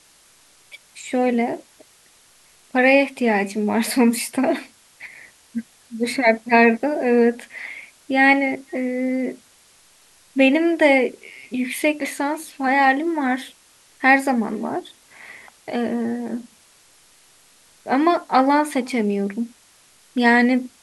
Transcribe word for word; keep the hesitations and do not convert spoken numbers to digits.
Şöyle, paraya ihtiyacım var sonuçta. Bu şartlarda, evet. Yani e, benim de yüksek lisans hayalim var. Her zaman var. E, ama alan seçemiyorum. Yani